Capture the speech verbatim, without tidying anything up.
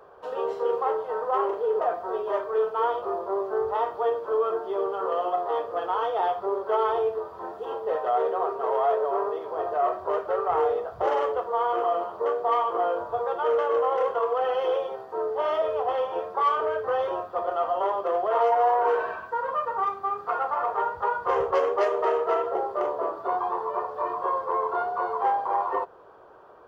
She marches round, he left me every night, and went to a funeral, and when I asked who died, he said, I don't know, I only went out for the ride. All the farmers, the farmers, took another load away. Hey, hey, Farmer Gray, took another load away.